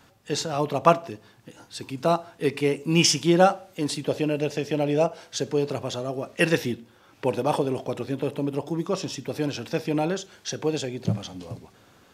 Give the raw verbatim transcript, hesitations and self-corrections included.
esa otra parte. Se quita el que ni siquiera en situaciones de excepcionalidad se puede traspasar agua. Es decir, por debajo de los cuatrocientos hectómetros cúbicos, en situaciones excepcionales, se puede seguir traspasando agua.